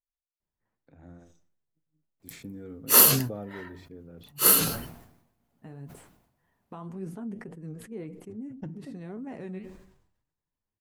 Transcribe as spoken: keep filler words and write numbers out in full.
Ha, düşünüyorum. Evet, Aynen. var böyle şeyler. Evet. Ben bu yüzden dikkat edilmesi gerektiğini düşünüyorum ve öneri